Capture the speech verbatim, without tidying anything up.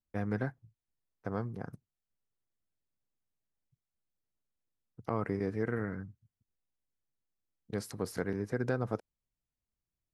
كاملة. تمام يعني. اه ريديتير. يا اسطى بص، الريديتير ده انا